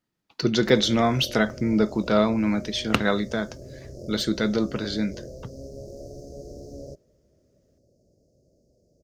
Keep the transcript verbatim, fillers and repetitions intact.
Tots aquests noms tracten d'acotar una mateixa realitat: la ciutat del present.